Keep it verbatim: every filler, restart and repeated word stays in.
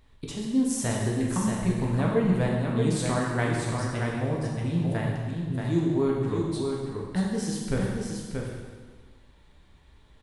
It has been said that the common people never invent new start records any more than we invent new word roots, and this is perfect. This is perfect.